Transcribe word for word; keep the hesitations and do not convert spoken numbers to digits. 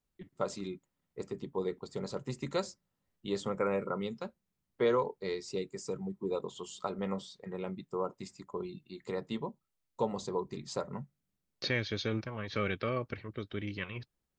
fácil este tipo de cuestiones artísticas y es una gran herramienta, pero eh, sí hay que ser muy cuidadosos, al menos en el ámbito artístico y, y creativo, cómo se va a utilizar, ¿no? Sí, ese es el tema. Y sobre todo, por ejemplo, tú eres guionista.